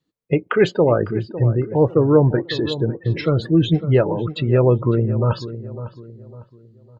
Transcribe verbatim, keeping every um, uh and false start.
It crystallizes in the orthorhombic system in translucent yellow to yellow-green masses.